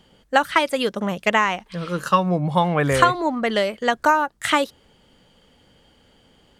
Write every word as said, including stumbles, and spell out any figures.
แล้วใครจะอยู่ตรงไหนก็ได้ก็คือเข้ามุมห้องไปเลยเข้ามุมไปเลยแล้วก็ใคร